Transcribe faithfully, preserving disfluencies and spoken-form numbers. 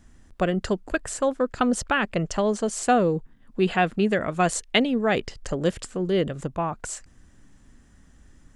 But until Quicksilver comes back and tells us so, we have neither of us any right to lift the lid of the box.